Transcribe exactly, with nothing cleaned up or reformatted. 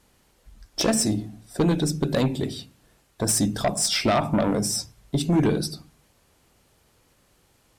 Jessie findet es bedenklich, dass sie trotz Schlafmangels nicht müde ist.